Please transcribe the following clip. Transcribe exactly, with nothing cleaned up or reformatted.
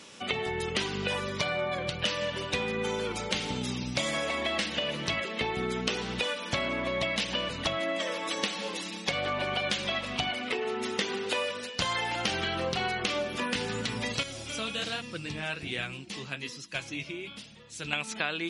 Pendengar yang Tuhan Yesus kasihi, senang sekali